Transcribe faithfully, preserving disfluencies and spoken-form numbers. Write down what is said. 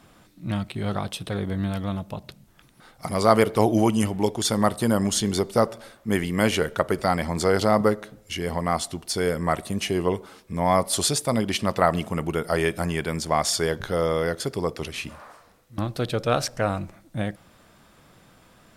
nějakého hráče, který by mě takhle napadl. A na závěr toho úvodního bloku se, Martine, musím zeptat, my víme, že kapitán je Honza Jeřábek, že jeho nástupce je Martin Čejvl, no a co se stane, když na trávníku nebude ani jeden z vás, jak, jak se tohleto řeší? No to je otázka. Jak...